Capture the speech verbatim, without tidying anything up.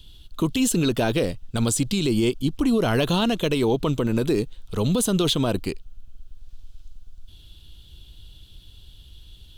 குட்டீஸுங்களுக்காக நம்ம சிட்டிலேயே இப்படி ஒரு அழகான கடைய ஓபன் பண்ணுனது ரொம்ப சந்தோஷமா இருக்கு.